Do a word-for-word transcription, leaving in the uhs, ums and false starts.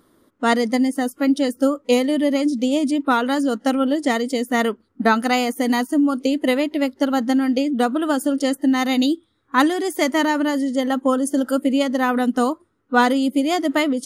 వారిద్దరిని సస్పెండ్ చేస్తూ Eluru range DIG Palaraj ఉత్తర్వులు జారీ చేశారు. డొంకరా ఎస్ఐ నరసింహమూర్తి ప్రైవేటు వ్యక్తుల వద్ద నుండి డబ్బులు వసూలు చేస్తున్నారని అల్లూరి సీతారామరాజు జిల్లా పోలీసులకు ఫిర్యాదు రావడంతో వారు ఈ ఫిర్యాదుపై